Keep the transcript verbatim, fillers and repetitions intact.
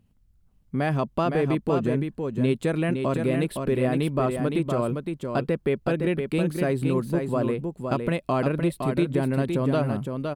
ਮੈਂ ਹੱਪਾ ਬੇਬੀ ਭੋਜਨ, Natureland organics biryani basmati ਚੌਲ ਅਤੇ ਪੇਪਰਗ੍ਰਿਡ ਕਿੰਗ ਸਾਈਜ਼ ਨੋਟਬੁੱਕ ਵਾਲੇ ਆਪਣੇ ਆਰਡਰ ਦੀ ਸਥਿਤੀ ਜਾਣਨਾ ਚਾਹੁੰਦਾ ਹਾਂ।